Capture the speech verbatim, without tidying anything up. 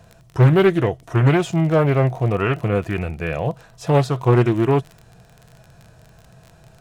불멸의 기록, 불멸의 순간이라는 코너를 보내드리는데요. 생활 속 거리두기로